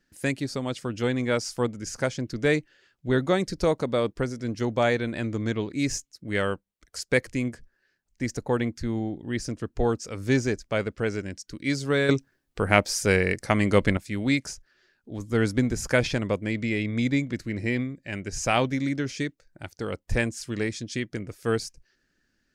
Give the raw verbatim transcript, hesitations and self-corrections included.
Thank you so much for joining us for the discussion today. We're going to talk about President Joe Biden and the Middle East. We are expecting, at least according to recent reports, a visit by the president to Israel, perhaps uh, coming up in a few weeks. There has been discussion about maybe a meeting between him and the Saudi leadership after a tense relationship in the first